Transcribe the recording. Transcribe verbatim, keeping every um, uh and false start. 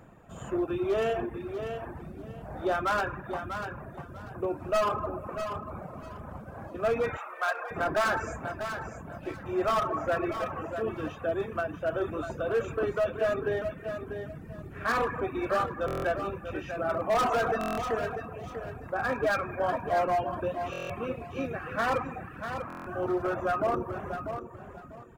سوریه، یمن، یمن، لبنان، اینا یک منطقه است که ایران ذلیل نفوذش در این منطقه گسترش پیدا کرده. حرف ایران در این کشورها زده میشه و اگر ما آرام بنشینیم این حرف مرور زمان به زمان